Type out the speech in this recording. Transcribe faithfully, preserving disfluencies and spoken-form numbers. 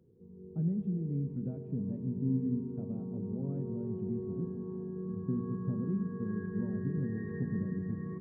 I mentioned in the introduction that you do cover a wide range of interests. There's the comedy, there's writing, and we'll talk about your book